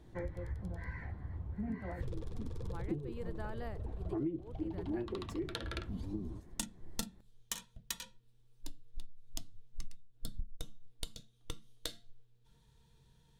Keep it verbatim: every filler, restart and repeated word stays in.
மழை பெய்யறதால இன்னைக்கு போட்டி ரத்தாயிடுச்சு.